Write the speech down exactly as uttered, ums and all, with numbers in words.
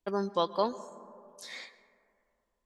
Un poco.